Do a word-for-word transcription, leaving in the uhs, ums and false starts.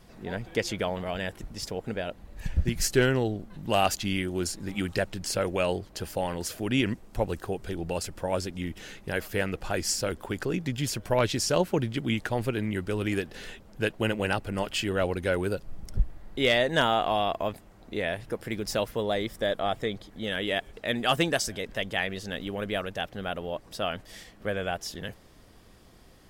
you know, gets you going right now, just talking about it. The external last year was that you adapted so well to finals footy and probably caught people by surprise that you, you know, found the pace so quickly. Did you surprise yourself, or did you, were you confident in your ability that, that when it went up a notch, you were able to go with it? Yeah, no, uh, I've yeah got pretty good self-belief that I think, you know, yeah, and I think that's the that game, isn't it? You want to be able to adapt no matter what. So whether that's, you know,